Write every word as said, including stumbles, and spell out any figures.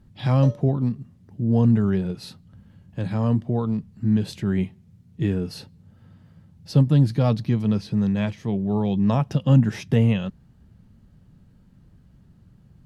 how important wonder is and how important mystery is. Some things God's given us in the natural world not to understand.